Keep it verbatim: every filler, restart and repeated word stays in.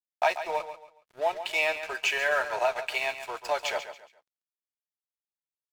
I thought one can per chair and we'll have a can for a touch-up.